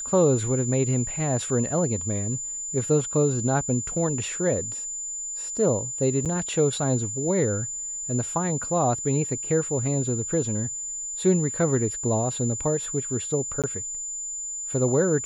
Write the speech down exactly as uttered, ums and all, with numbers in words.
clothes would have made him pass for an elegant man if those clothes had not been torn to shreds. Still, they did not show signs of wear, and the fine cloth beneath the careful hands of the prisoner soon recovered its gloss in the parts which were still perfect. For the wearer